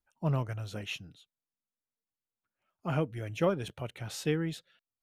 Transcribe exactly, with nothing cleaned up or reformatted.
on organizations. I hope you enjoy this podcast series